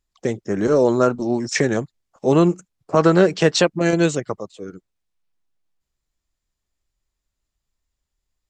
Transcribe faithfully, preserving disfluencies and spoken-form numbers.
denk geliyor. Onlar bu üşeniyorum. Onun tadını ketçap mayonezle kapatıyorum.